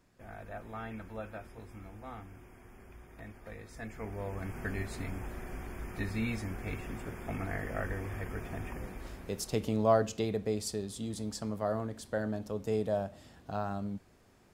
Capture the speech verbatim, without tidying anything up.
uh, that line the blood vessels in the lung and play a central role in producing disease in patients with pulmonary artery hypertension. It's taking large databases, using some of our own experimental data, um,